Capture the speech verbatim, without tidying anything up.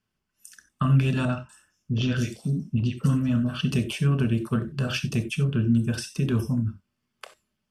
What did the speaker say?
Angela Gerecu est diplômée en architecture de l'école d'architecture de l'université de Rome.